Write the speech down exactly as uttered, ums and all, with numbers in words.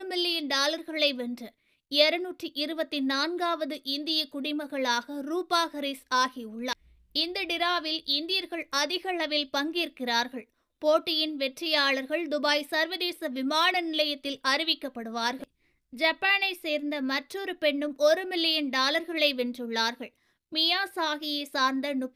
Million டாலர்களை வென்ற இருநூற்றி இருபத்தி நான்காவது இந்திய குடிமகளாக ரூபா ஹரிஸ் ஆகியுள்ளார். இந்த டிராவில் இந்தியர்கள் அதிக அளவில் பங்கேற்கிறார்கள். போட்டியின் வெற்றியாளர்கள் துபாய் சர்வதேச விமான நிலையத்தில் அறிவிக்கப்படுவார்கள். ஜப்பானை சேர்ந்த மற்றொரு பெண்ணும் ஒரு மில்லியன் டாலர்களை வென்றுள்ளார்கள். மியாசாகியை சார்ந்த